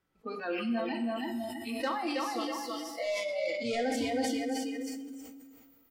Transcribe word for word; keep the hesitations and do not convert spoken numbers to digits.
Coisa linda, né? Então é isso. É, e elas, e elas, e elas, e elas.